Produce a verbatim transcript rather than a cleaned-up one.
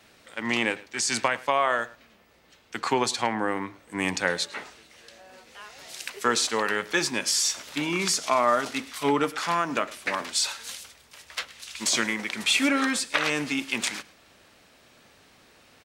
I mean it. This is by far the coolest homeroom in the entire school. First order of business. These are the code of conduct forms concerning the computers and the internet.